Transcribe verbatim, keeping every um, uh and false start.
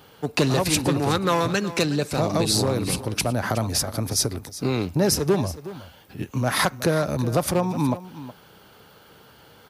مكلفين بالمهمة ومن كلفهم بالمهمة. باش نقول لك معناها حرام يسعى، خلينا نفسر لك. الناس هذوما ما حكى ظفرهم